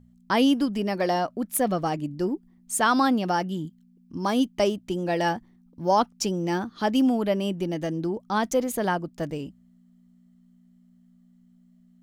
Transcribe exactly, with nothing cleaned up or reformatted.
ಐದು ದಿನಗಳ ಉತ್ಸವವಾಗಿದ್ದು, ಸಾಮಾನ್ಯವಾಗಿ ಮೈ-ತೈ ತಿಂಗಳ ವಾಕ್ಚಿಂಗ್‌ನ ಹದಿಮೂರನೇ ದಿನದಂದು ಆಚರಿಸಲಾಗುತ್ತದೆ.